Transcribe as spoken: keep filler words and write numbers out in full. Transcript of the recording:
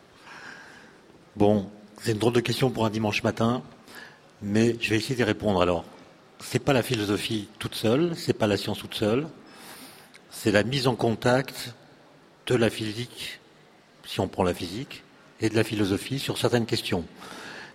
Bon, c'est une drôle de question pour un dimanche matin, mais je vais essayer d'y répondre alors. C'est pas la philosophie toute seule, c'est pas la science toute seule, c'est la mise en contact de la physique, si on prend la physique, et de la philosophie sur certaines questions.